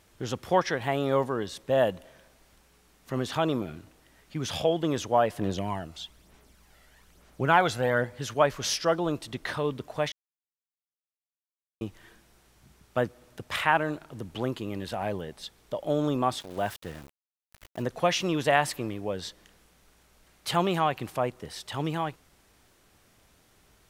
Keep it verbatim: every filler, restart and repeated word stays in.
There's a portrait hanging over his bed from his honeymoon. He was holding his wife in his arms. When I was there, his wife was struggling to decode the question by the pattern of the blinking in his eyelids, the only muscle left to him. And the question he was asking me was, tell me how I can fight this. Tell me how I...